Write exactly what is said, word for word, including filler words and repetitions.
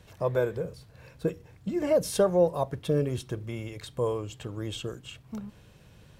I'll bet it is. So you've had several opportunities to be exposed to research. Mm-hmm.